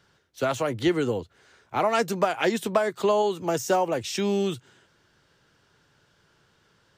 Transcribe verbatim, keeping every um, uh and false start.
So that's why I give her those. I don't like to buy. I used to buy her clothes myself, like shoes.